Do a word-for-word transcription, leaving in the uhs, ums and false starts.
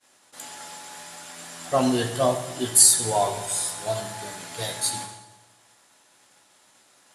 From the top its walls one can catch it.